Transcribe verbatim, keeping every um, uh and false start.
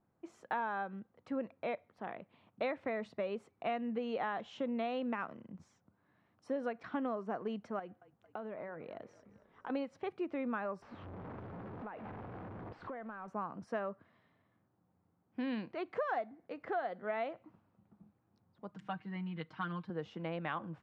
um, to an air, sorry, airfare space and the uh, Cheyenne Mountains. So there's like tunnels that lead to like other areas. I mean, it's fifty-three miles, like square miles long. So hmm. it could, it could, right? What the fuck do they need a tunnel to the Cheyenne Mountain